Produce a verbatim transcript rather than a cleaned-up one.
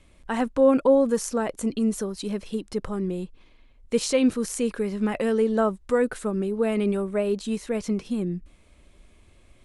I have borne all the slights and insults you have heaped upon me. The shameful secret of my early love broke from me when, in your rage, you threatened him.